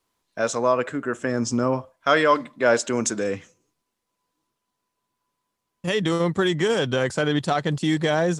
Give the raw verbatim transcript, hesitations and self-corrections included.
as a lot of Cougar fans know. How y'all guys doing today? Hey, doing pretty good. Uh, excited to be talking to you guys.